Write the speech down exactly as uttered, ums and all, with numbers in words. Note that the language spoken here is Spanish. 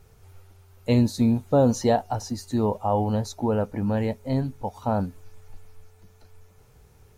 En su infancia asistió a una escuela primaria en Pohang.